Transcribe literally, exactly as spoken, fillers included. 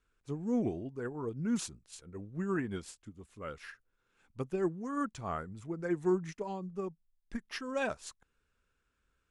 As a rule, they were a nuisance and a weariness to the flesh, but there were times when they verged on the picturesque.